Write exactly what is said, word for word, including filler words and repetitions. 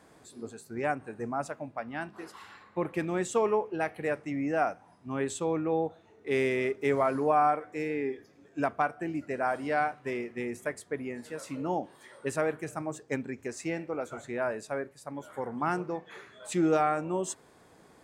los estudiantes, de más acompañantes, porque no es solo la creatividad, no es solo eh, evaluar eh, la parte literaria de, de esta experiencia, sino es saber que estamos enriqueciendo la sociedad, es saber que estamos formando ciudadanos